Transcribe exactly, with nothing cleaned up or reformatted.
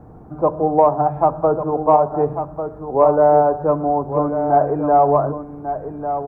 اتقوا الله حق تقاته ولا تموتن إلا وأنتم